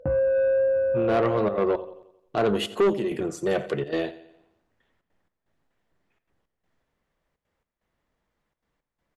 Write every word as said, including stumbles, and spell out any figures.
なるほど、なるほど。あ、でも飛行機で行くんですね、やっぱりね。